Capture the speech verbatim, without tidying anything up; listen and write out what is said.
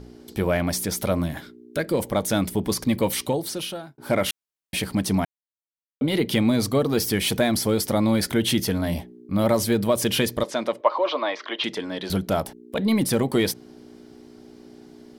успеваемости страны. Таков процент выпускников школ в США, хорошо знающих математику. В Америке мы с гордостью считаем свою страну исключительной. Но разве двадцать шесть процентов похоже на исключительный результат? Поднимите руку, если...